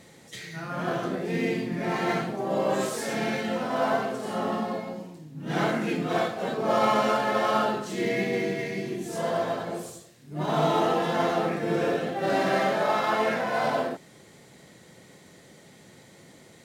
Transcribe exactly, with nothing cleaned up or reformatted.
Nothing can force and atone, nothing but the blood of Jesus. Not how good that I have.